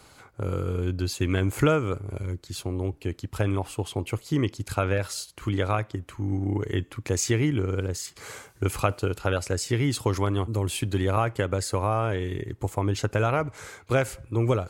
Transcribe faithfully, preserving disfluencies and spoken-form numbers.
euh, de ces mêmes fleuves euh, qui sont donc qui prennent leur source en Turquie, mais qui traversent tout l'Irak et tout et toute la Syrie. Le, la, l'Euphrate traverse la Syrie, ils se rejoignent dans le sud de l'Irak, à Bassora, et, et pour former le Châtel arabe. Bref, donc voilà,